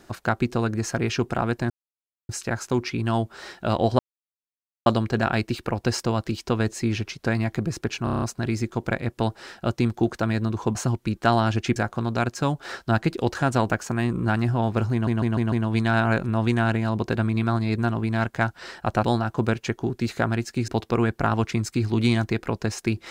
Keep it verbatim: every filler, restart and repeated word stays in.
v kapitole, kde sa riešil práve ten vzťah s tou Čínou ohľadom teda aj tých protestov a týchto vecí, že či to je nejaké bezpečnostné riziko pre Apple. Tim Cook tam jednoducho sa ho pýtala, že či zákonodarcov. No a keď odchádzal, tak sa na neho vrhli novinári, novinári alebo teda minimálne jedna novinárka a tá bol na koberčeku tých amerických podporuje právo čínskych ľudí na tie protesty.